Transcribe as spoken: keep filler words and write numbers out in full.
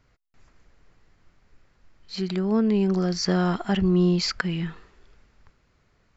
зеленые глаза армейская